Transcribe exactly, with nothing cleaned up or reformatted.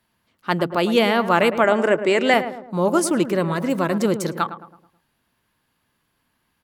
அந்த பையன் வரைபடம்ங்கிற பேர்ல முகம் சுளிக்கிற மாதிரி வரைஞ்சு வச்சிருக்கான்.